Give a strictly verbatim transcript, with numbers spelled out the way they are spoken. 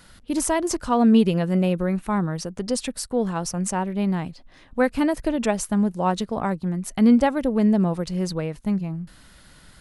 He decided to call a meeting of the neighboring farmers at the district schoolhouse on Saturday night, where Kenneth could address them with logical arguments and endeavor to win them over to his way of thinking.